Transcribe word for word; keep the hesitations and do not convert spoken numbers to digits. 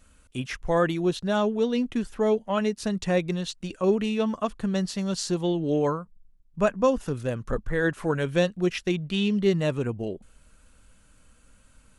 Each party was now willing to throw on its antagonist the odium of commencing a civil war, but both of them prepared for an event which they deemed inevitable.